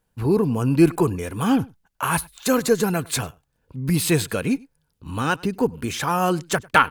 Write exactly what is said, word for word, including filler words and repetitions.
भुर मन्दिरको निर्माण आश्चर्यजनक छ, विशेष गरी माथिको विशाल चट्टान।